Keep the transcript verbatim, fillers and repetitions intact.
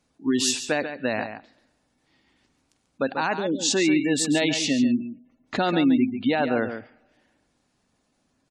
respect that. But I don't see this nation coming together